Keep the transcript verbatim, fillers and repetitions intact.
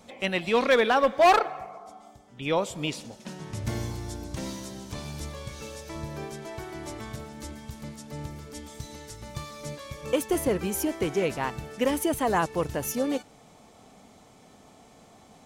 en el Dios revelado por Dios mismo. Este servicio te llega gracias a la aportación